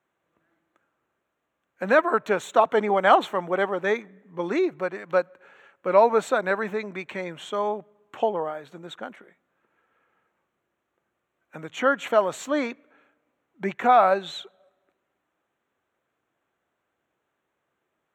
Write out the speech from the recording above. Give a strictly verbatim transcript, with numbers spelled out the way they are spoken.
And never to stop anyone else from whatever they believe, but but but all of a sudden everything became so polarized in this country. And the church fell asleep because